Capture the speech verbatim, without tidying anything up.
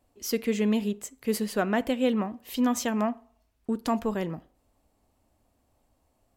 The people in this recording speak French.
ce que je mérite, que ce soit matériellement, financièrement ou temporellement.